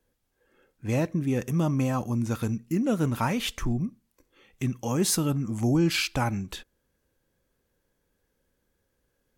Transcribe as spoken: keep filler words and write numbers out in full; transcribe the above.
werden wir immer mehr unseren inneren Reichtum in äußeren Wohlstand